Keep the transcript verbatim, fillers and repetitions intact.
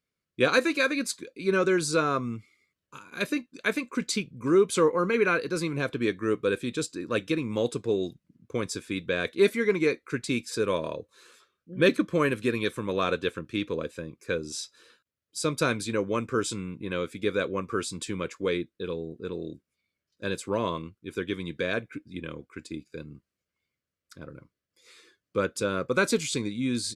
Yeah, I think I think it's, you know, there's um I think I think critique groups, or or maybe not, it doesn't even have to be a group, but if you just like getting multiple points of feedback, if you're going to get critiques at all, make a point of getting it from a lot of different people, I think, because sometimes, you know, one person, you know, if you give that one person too much weight, it'll it'll and it's wrong. If they're giving you bad, you know, critique, then I don't know. But uh, but that's interesting that you use